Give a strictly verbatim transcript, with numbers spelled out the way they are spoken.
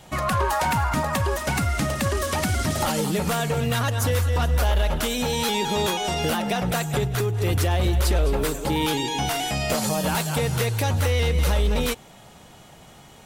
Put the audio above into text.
बारू नाचे पतरकी हो लगता के टूट जाई चौकी तोहरा के देखते भैनी।